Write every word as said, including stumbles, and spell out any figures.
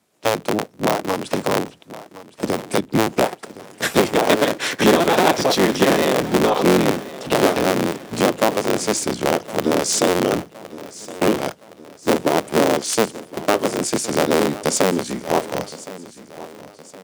don't, don't white mums, they go, they don't, they're more black. You know, that attitude, yeah, yeah, you know what I mean? Like, um, your brothers and sisters, right, are the same, man. And like, your brothers and sisters, are they the same as you, half-caste?